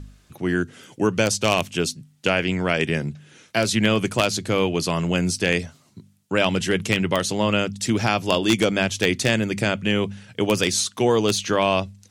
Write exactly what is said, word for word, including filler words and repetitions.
We're we're best off just diving right in. As you know, the Clásico was on Wednesday. Real Madrid came to Barcelona to have La Liga match day ten in the Camp Nou. It was a scoreless draw.